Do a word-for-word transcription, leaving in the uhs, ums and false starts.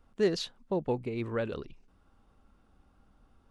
This Popo gave readily.